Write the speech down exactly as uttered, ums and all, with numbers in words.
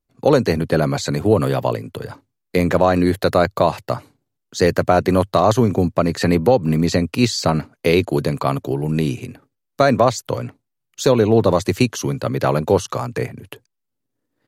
Olen tehnyt elämässäni huonoja valintoja. Enkä vain yhtä tai kahta. Se, että päätin ottaa asuinkumppanikseni Bob-nimisen kissan, ei kuitenkaan kuulu niihin. Päinvastoin. Se oli luultavasti fiksuinta, mitä olen koskaan tehnyt.